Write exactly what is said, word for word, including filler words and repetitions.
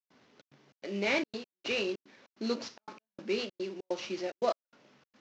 Nanny, Jane, looks after the baby while she's at work.